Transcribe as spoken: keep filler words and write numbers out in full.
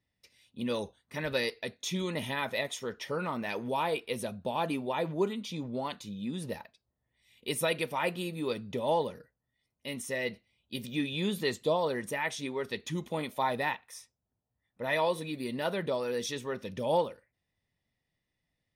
you know, kind of a, a two and a half X return on that. Why, as a body, why wouldn't you want to use that? It's like if I gave you a dollar and said, if you use this dollar, it's actually worth a two point five X. But I also give you another dollar that's just worth a dollar.